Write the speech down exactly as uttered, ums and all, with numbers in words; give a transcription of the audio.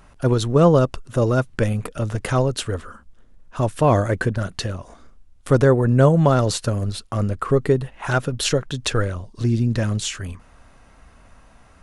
I was well up the left bank of the Cowlitz River. How far I could not tell, for there were no milestones on the crooked, half-obstructed trail leading downstream.